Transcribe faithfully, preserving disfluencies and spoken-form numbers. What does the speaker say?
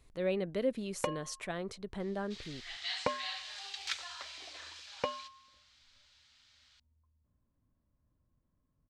There ain't a bit of use in us trying to depend on Pete.